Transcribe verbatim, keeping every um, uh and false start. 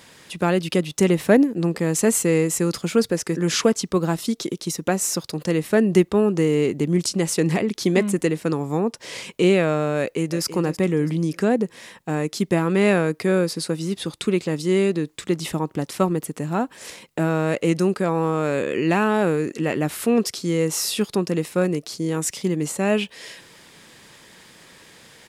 Tu parlais du cas du téléphone, donc euh, ça c'est, c'est autre chose parce que le choix typographique qui se passe sur ton téléphone dépend des, des multinationales qui mettent mmh. ces téléphones en vente et, euh, et de ce et qu'on de appelle ce... l'Unicode euh, qui permet euh, que ce soit visible sur tous les claviers, de toutes les différentes plateformes, et cetera. Euh, et donc euh, là, euh, la, la fonte qui est sur ton téléphone et qui inscrit les messages,